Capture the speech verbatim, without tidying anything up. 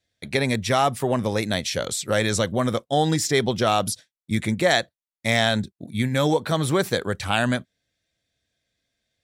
getting a job for one of the late night shows, right, is like one of the only stable jobs you can get. And you know what comes with it, retirement